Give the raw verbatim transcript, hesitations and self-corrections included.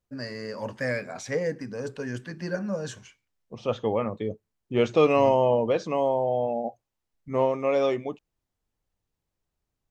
eh, Ortega y Gasset y todo esto. Yo estoy tirando a esos. Ostras, qué bueno, tío. Yo esto no, ¿ves? No, no, no le doy mucho.